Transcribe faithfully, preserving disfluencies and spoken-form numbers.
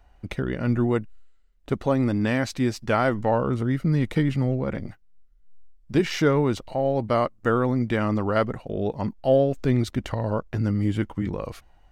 and Carrie Underwood, to playing the nastiest dive bars or even the occasional wedding. This show is all about barreling down the rabbit hole on all things guitar and the music we love.